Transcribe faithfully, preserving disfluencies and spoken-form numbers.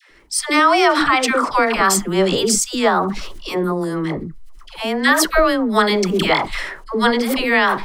So now we have hydrochloric acid, we have H C l in the lumen. Okay, and that's where we wanted to get. We wanted to figure out